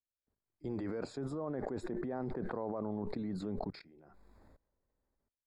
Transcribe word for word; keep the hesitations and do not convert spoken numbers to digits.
In diverse zone queste piante trovano un utilizzo in cucina.